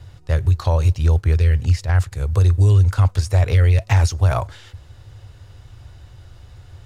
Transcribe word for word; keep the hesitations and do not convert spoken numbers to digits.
that we call Ethiopia there in East Africa, but it will encompass that area as well.